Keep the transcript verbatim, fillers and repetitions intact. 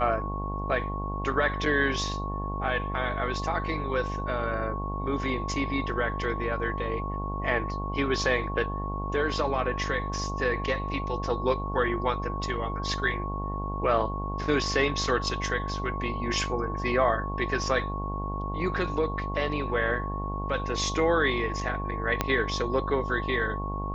uh, like directors. I, I, I was talking with a movie and T V director the other day, and he was saying that there's a lot of tricks to get people to look where you want them to on the screen. Well, those same sorts of tricks would be useful in V R, because like you could look anywhere, but the story is happening right here. So look over here.